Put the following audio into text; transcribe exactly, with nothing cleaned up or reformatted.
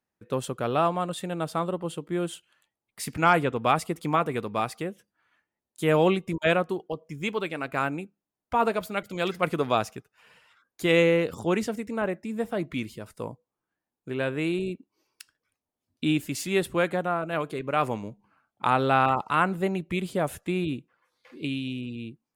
τόσο καλά. Ο Μάνος είναι ένας άνθρωπος ο οποίος ξυπνάει για τον μπάσκετ, κοιμάται για τον μπάσκετ και όλη τη μέρα του, οτιδήποτε και να κάνει, πάντα κάπου στην άκρη του μυαλού του υπάρχει και το μπάσκετ. Και χωρίς αυτή την αρετή δεν θα υπήρχε αυτό. Δηλαδή, οι θυσίες που έκανα, ναι, οκ, okay, μπράβο μου. Αλλά αν δεν υπήρχε αυτή η,